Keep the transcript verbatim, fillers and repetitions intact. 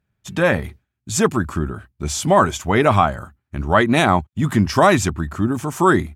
Today, ZipRecruiter, the smartest way to hire. And right now, you can try ZipRecruiter for free.